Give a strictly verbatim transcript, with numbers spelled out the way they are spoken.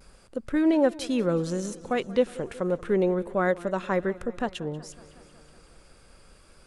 The pruning of tea roses is quite different from the pruning required for the hybrid perpetuals.